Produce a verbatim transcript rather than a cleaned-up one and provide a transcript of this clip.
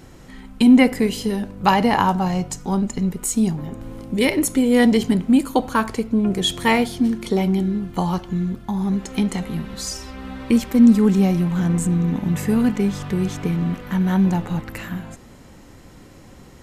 in der Küche, bei der Arbeit und in Beziehungen. Wir inspirieren dich mit Mikropraktiken, Gesprächen, Klängen, Worten und Interviews. Ich bin Julia Johansen und führe dich durch den Ananda Podcast.